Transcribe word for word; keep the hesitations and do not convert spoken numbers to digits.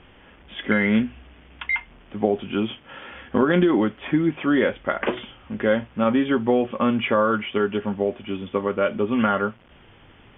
screen, the voltages, and we're going to do it with two three S packs. Okay, now these are both uncharged, they're different voltages and stuff like that, it doesn't matter.